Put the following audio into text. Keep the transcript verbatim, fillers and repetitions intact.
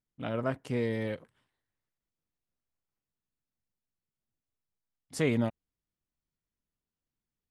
La verdad es que sí, no.